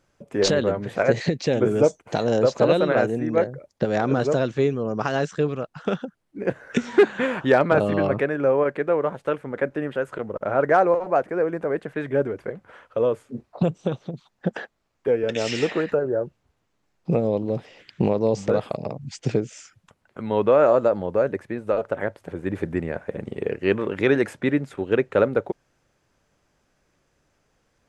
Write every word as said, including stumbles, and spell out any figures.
يعني بقى تشالب. مش عارف. تشالب بس بالظبط. تعالى طب خلاص اشتغل انا بعدين. هسيبك. طب يا عم بالظبط. هشتغل فين؟ ما حد عايز خبرة. يا عم هسيب اه. المكان اللي هو كده واروح اشتغل في مكان تاني مش عايز خبره، هرجع له هو بعد كده يقول لي انت ما بقتش فريش جرادويت، فاهم؟ خلاص. يعني اعمل لكم ايه طيب يا عم؟ لا والله، الموضوع بس الصراحة مستفز. الموضوع اه لا، موضوع الاكسبيرينس ده اكتر حاجه بتستفزني في الدنيا، يعني غير غير الاكسبيرينس وغير الكلام ده